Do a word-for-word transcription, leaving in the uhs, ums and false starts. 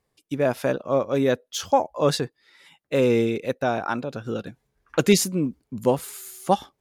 i hvert fald, og, og jeg tror også, øh, at der er andre, der hedder det. Og det er sådan, hvorfor?